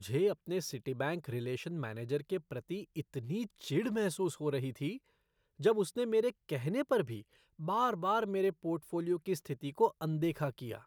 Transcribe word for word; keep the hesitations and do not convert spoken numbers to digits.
मुझे अपने Citibank relation manager के प्रति इतनी चिढ़ महसूस हो रही थी जब उसने मेरे कहने पर भी बार बार मेरे पोर्टफ़ोलियो की स्थिति को अनदेखा किया।